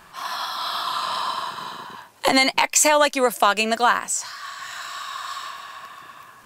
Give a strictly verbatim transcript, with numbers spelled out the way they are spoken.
And then exhale like you were fogging the glass.